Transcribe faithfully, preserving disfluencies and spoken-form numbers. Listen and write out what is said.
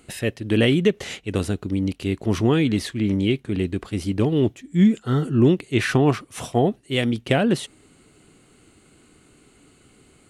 fête de l'Aïd. Et dans un communiqué conjoint, il est souligné que les deux présidents ont eu un long échange franc et amical